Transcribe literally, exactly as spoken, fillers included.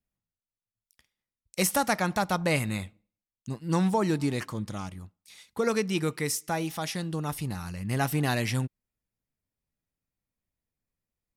È stata cantata bene, no, non voglio dire il contrario. Quello che dico è che stai facendo una finale. Nella finale c'è un